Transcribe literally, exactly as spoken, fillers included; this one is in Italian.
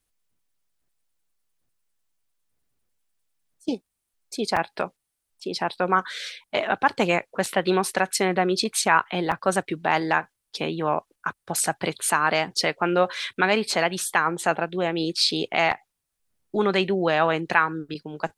Sì, sì certo. Sì certo, ma, ehm, a parte che questa dimostrazione d'amicizia è la cosa più bella che io a possa apprezzare, cioè quando magari c'è la distanza tra due amici e uno dei due o entrambi comunque